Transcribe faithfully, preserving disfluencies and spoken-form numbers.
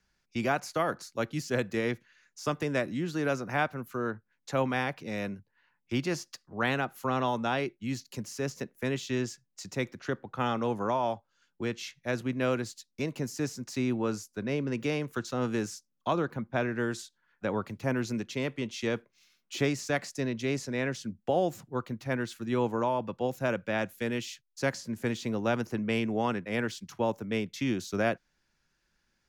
he got starts. Like you said, Dave, something that usually doesn't happen for Tomac, and he just ran up front all night, used consistent finishes to take the Triple Crown overall, which, as we noticed, inconsistency was the name of the game for some of his other competitors that were contenders in the championship. Chase Sexton and Jason Anderson both were contenders for the overall, but both had a bad finish. Sexton finishing eleventh in main one and Anderson twelfth in main two. So that